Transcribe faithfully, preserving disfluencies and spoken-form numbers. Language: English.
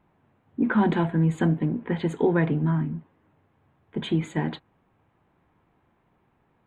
You can't offer me something that is already mine, the chief said.